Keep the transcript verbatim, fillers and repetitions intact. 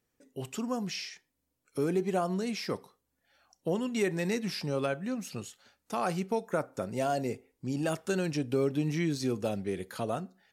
Oturmamış. Öyle bir anlayış yok. Onun yerine ne düşünüyorlar biliyor musunuz? Ta Hipokrat'tan yani milattan önce dördüncü yüzyıldan beri kalan